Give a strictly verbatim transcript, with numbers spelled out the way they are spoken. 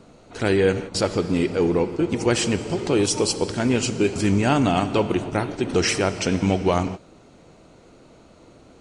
kraje zachodniej Europy i właśnie po to jest to spotkanie, żeby wymiana dobrych praktyk, doświadczeń mogła